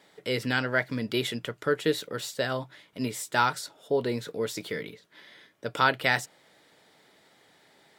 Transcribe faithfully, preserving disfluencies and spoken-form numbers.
It is not a recommendation to purchase or sell any stocks, holdings, or securities. The podcast